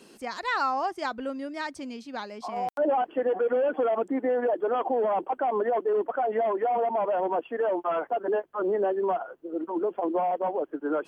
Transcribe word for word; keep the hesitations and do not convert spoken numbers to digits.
ဆရာအဲ့ဒါရောဆရာဘယ်လိုမျိုးများအခြေအနေရှိပါလဲရှင်အဲ့ဒါအခြေအနေဘယ်လိုလဲဆိုတာမသိသေးဘူးကျွန်တော်အခုဖက်ကမရောက်သေးဘူးဖက်ကရောက်ရောက်လာမှပဲဟိုမှာရှိတဲ့ဟိုမှာစတဲ့ညနေပိုင်းမှာလှုပ်ဆောင်သွားတော့အစီအစဉ်